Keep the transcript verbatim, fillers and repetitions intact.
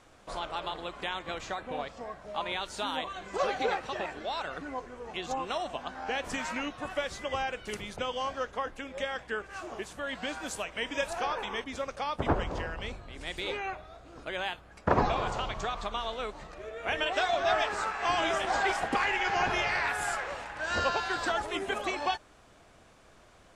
Slide by Mama Luke, down goes Shark Boy. On the outside, drinking a cup of water is Nova. That's his new professional attitude. He's no longer a cartoon character. It's very businesslike. Maybe that's coffee. Maybe he's on a coffee break, Jeremy. He may be. Look at that. Oh, atomic drop to Mama Luke. Wait a minute. There, oh, there it is. Oh, he's, he's biting him on the ass. The hooker charged me fifteen bucks.